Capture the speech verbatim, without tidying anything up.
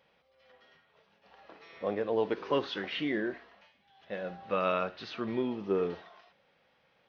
I'll get a little bit closer here. Have uh, just removed the